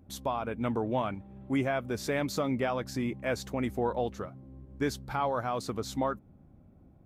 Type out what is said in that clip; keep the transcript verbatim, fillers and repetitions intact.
spot at number one, we have the Samsung Galaxy S twenty-four Ultra. This powerhouse of a smart